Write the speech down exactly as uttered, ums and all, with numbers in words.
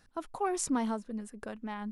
Of course my husband is a good man.